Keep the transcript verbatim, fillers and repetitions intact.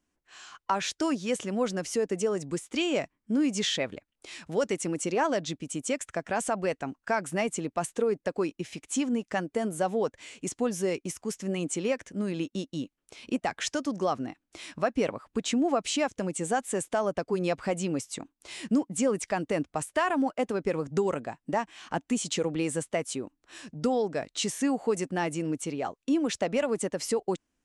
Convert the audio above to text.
А что, если можно все это делать быстрее, ну и дешевле? Вот эти материалы от джи пи ти-текст как раз об этом. Как, знаете ли, построить такой эффективный контент-завод, используя искусственный интеллект, ну или и и. Итак, что тут главное? Во-первых, почему вообще автоматизация стала такой необходимостью? Ну, делать контент по-старому — это, во-первых, дорого, да, от тысячи рублей за статью. Долго, часы уходят на один материал, и масштабировать это все очень